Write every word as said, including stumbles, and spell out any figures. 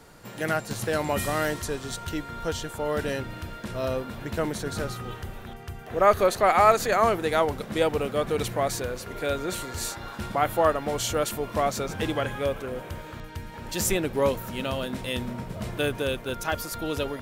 Gonna have to stay on my grind to just keep pushing forward and uh, becoming successful. Without Coach Clark, honestly, I don't even think I would be able to go through this process because this was by far the most stressful process anybody could go through. Just seeing the growth, you know, and, and the, the, the types of schools that we're